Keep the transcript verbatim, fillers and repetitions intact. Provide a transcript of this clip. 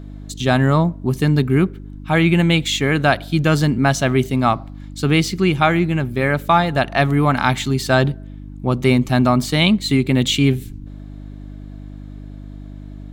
general within the group, how are you going to make sure that he doesn't mess everything up? So basically, how are you going to verify that everyone actually said what they intend on saying so you can achieve